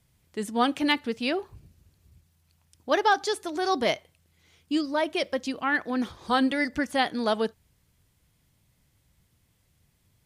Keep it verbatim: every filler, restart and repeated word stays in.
Does one connect with you? What about just a little bit? You like it, but you aren't one hundred percent in love with